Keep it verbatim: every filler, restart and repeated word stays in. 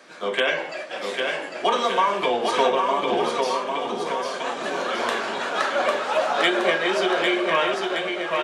Okay? Okay? What are the Mongols called? Mongols called? And is it any?